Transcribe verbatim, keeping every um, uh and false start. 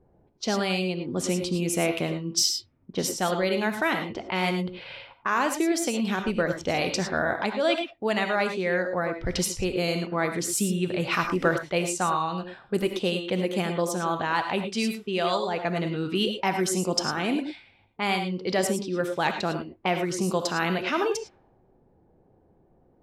chilling and listening to music and just celebrating our friend. And as we were singing happy birthday to her, I feel like whenever I hear or I participate in or I receive a happy birthday song with the cake and the candles and all that, I do feel like I'm in a movie every single time. And it does make you reflect on every single time. Like, how many